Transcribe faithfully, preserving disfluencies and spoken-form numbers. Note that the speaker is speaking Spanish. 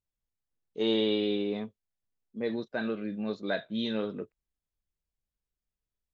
Eh, Me gustan los ritmos latinos, lo-